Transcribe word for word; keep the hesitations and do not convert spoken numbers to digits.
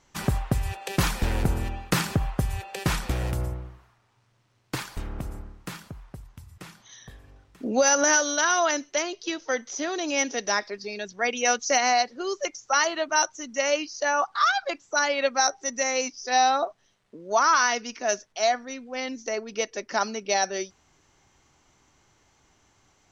Well, hello, and thank you for tuning in to Doctor Gina's Radio Chat. Who's excited about today's show? I'm excited about today's show. Why? Because every Wednesday we get to come together